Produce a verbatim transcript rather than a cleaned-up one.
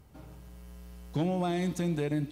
¿Cómo va a entender entonces